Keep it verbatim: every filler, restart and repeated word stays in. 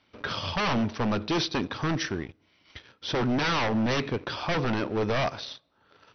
come from a distant country. So now make a covenant with us.